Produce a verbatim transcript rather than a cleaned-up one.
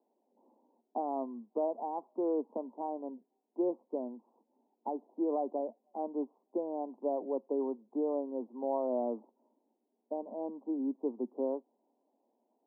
Um, but after some time and distance, I feel like I understand that what they were doing is more of an end to each of the characters.